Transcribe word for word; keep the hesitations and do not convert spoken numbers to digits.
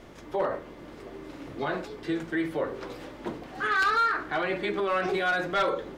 Four. One, two, three, four. How many people are on Tiana's boat?